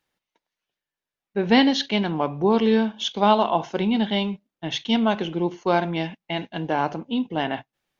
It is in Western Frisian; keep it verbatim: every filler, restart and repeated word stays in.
Bewenners kinne mei buorlju, skoalle of feriening in skjinmakkersgroep foarmje en in datum ynplanne.